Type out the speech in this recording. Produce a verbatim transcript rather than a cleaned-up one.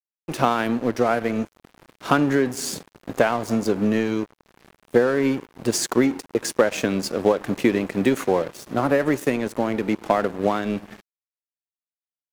time, we're driving hundreds, thousands of new, very discrete expressions of what computing can do for us. Not everything is going to be part of one